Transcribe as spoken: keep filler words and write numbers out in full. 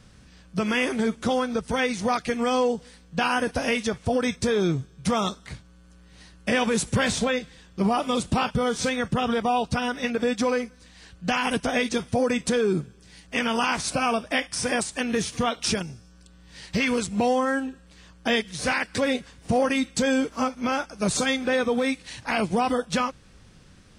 The man who coined the phrase rock and roll died at the age of forty-two, drunk. Elvis Presley, the most popular singer probably of all time individually, died at the age of forty-two in a lifestyle of excess and destruction. He was born exactly forty-two, uh, the same day of the week as Robert Johnson.